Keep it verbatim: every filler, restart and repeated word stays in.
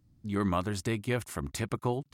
Your Mother's Day gift from Typical